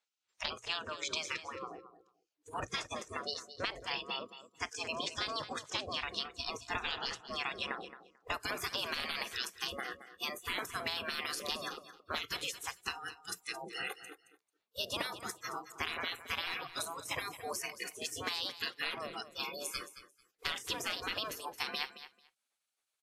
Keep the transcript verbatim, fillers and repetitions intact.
Enfieldu vždy zaujalo. Tvůrce scenarií Matt Groening tak při vymýšlení ústřední rodinky inspiroval vlastní rodinu. Dokonce i jména nechal stejná, jen sám sobě jméno změnil. Má totiž představovat postavu Barbara. Jedinou postavu, která má v terénu ozvucenou pouze, co slyšíme její kapelní hlas, je Lisa. Dalším zajímavým zvukem je